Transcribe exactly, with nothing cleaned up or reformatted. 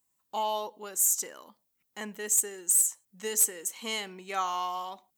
All was still. And this is, this is him, y'all.